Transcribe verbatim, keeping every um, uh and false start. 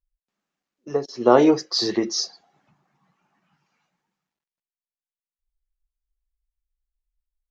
La selleɣ i yiwet n tezlit.